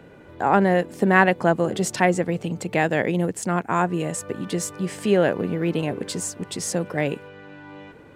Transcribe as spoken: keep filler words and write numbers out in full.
On a thematic level, it just ties everything together. You know, it's not obvious, but you just, you feel it when you're reading it, which is which is so great.